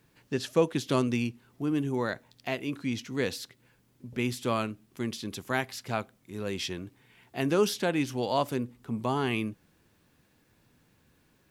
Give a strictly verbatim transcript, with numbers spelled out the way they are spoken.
that's focused on the women who are at increased risk based on, for instance, a FRAX calculation. And those studies will often combine